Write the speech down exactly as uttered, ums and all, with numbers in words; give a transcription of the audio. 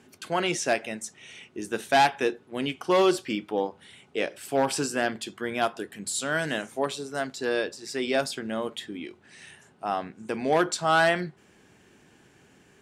twenty seconds is the fact that when you close people, it forces them to bring out their concern, and it forces them to, to say yes or no to you. Um, the more time